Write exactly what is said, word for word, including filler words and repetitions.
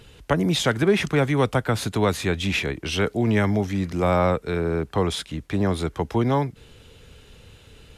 Panie ministrze, gdyby się pojawiła taka sytuacja dzisiaj, że Unia mówi dla y, Polski, pieniądze popłyną,